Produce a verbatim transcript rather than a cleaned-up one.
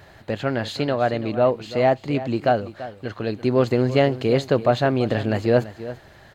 personas sin hogar en Bilbao se ha triplicado. Los colectivos denuncian que esto pasa mientras en la ciudad